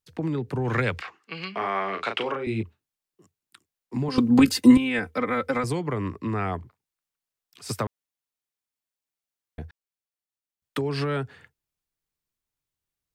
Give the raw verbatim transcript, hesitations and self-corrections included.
вспомнил про рэп, угу. а, который может быть не р- разобран на составляющие. Тоже